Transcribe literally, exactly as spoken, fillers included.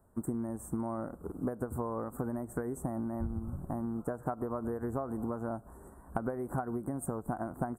fitness more better for for the next race, and and, and just happy about the result. It was a, a very hard weekend, so th thanks